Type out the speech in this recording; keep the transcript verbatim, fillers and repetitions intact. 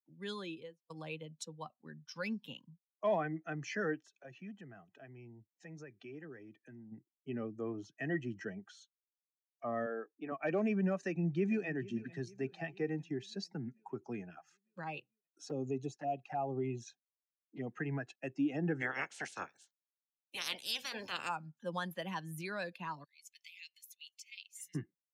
really is related to what we're drinking. Oh, I'm I'm sure it's a huge amount. I mean, things like Gatorade and, you know, those energy drinks are, you know, I don't even know if they can give you energy because they can't get into your system quickly enough. Right. So they just add calories, you know, pretty much at the end of your exercise. Yeah, and even the um, the ones that have zero calories, but they have the sweet taste.